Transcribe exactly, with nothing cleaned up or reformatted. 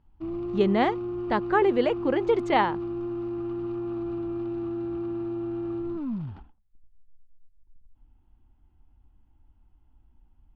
என்ன, தக்காளி விலை குறைஞ்சிடுச்சா?